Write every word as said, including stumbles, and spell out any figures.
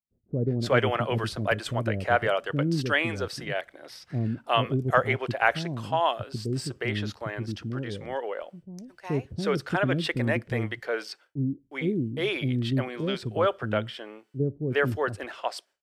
So I don't want to oversimplify. I just want that caveat out there. But strains of C. acnes um, are able to actually cause the sebaceous glands to produce more oil. Okay. So it's kind of a chicken egg thing because we age and we lose oil production. Therefore, it's inhospitable.